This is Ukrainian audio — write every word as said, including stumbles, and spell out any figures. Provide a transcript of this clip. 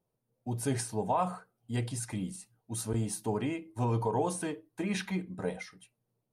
У цих словах, як і скрізь у своїй історії, великороси трішки брешуть